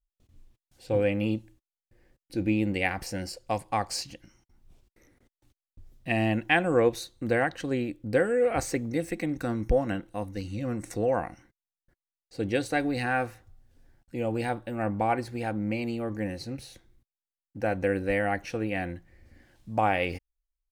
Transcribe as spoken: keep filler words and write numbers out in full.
So they need to be in the absence of oxygen. And anaerobes, they're actually, they're a significant component of the human flora. So just like we have, you know, we have in our bodies, we have many organisms that they're there actually, and by